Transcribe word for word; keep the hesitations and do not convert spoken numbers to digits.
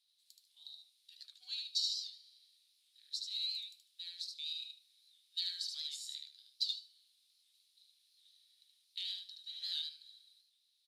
pick a point. There's A, there's B, there's my segment. And then